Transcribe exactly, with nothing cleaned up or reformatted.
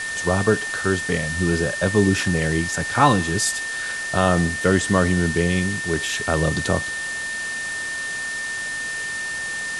Robert Kurzban, who is an evolutionary psychologist, um, very smart human being, which I love to talk